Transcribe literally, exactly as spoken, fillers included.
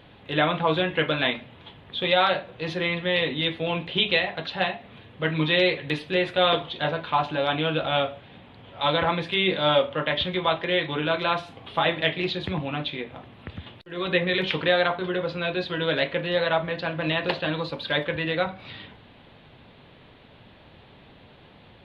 Eleven thousand triple nine. सो यार इस range में ये फ़ोन ठीक है, अच्छा है, बट मुझे डिस्प्ले इसका ऐसा खास लगा नहीं। और अगर हम इसकी प्रोटेक्शन की बात करें, गोरिल्ला ग्लास फाइव एटलीस्ट इसमें होना चाहिए था। वीडियो को देखने के लिए शुक्रिया। अगर आपको वीडियो पसंद आए तो इस वीडियो को लाइक कर दीजिएगा। अगर आप मेरे चैनल पर नए हैं तो इस चैनल को सब्सक्राइब कर दीजिएगा।